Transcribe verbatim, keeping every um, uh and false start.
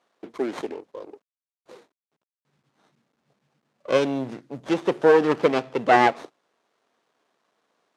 appreciative of it. And just to further connect the dots,